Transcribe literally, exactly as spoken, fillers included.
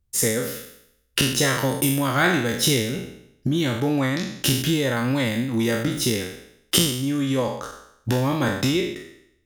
UNICEF kichako i mwaka alip acel mia abongwen ki pyera angwen wi abicel ki New York, boma madit